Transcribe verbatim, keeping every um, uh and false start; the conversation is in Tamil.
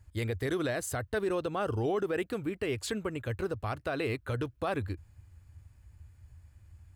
எங்க தெருவுல சட்டவிரோதமா ரோடு வரைக்கும் வீட்டை எக்ஸ்டெண்ட் பண்ணி கட்டுறத பார்த்தாலே கடுப்பா இருக்கு.